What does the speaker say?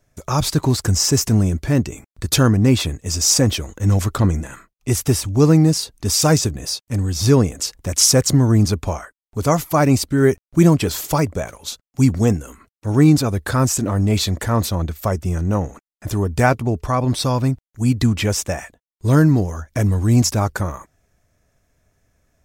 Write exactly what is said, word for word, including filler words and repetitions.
The obstacles consistently impending, determination is essential in overcoming them. It's this willingness, decisiveness, and resilience that sets Marines apart. With our fighting spirit, we don't just fight battles, we win them. Marines are the constant our nation counts on to fight the unknown. And through adaptable problem solving, we do just that. Learn more at marines dot com.